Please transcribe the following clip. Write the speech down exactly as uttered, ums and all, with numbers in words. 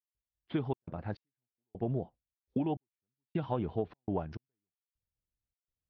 最后把它切成胡萝卜末，胡萝卜切好以后放入碗中备用。